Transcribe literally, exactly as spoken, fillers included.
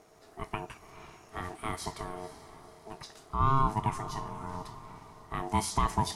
I think, and El Chateau mixed all the difference in the world. And this stuff was